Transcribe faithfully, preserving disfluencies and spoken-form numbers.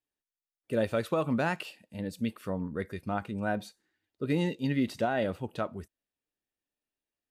G'day folks, welcome back, and it's Mick from Redcliffe Marketing Labs. Look, in an interview today, I've hooked up with